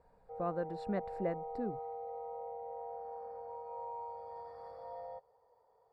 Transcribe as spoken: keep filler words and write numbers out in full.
Father De Smet fled too.